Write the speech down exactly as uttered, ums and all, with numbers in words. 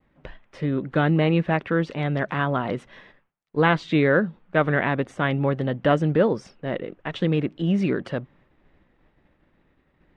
to gun manufacturers and their allies. Last year, Governor Abbott signed more than a dozen bills that actually made it easier to